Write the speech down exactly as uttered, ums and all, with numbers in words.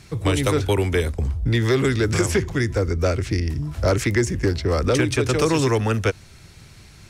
Mai stau cu porumbei acum. Nivelurile de da. securitate, dar ar fi, ar fi găsit el ceva. Dar cercetătorul român pe